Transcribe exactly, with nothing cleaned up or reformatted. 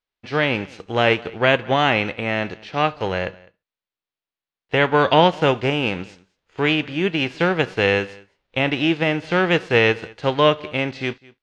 drinks like red wine and chocolate. There were also games, free beauty services, and even services to look into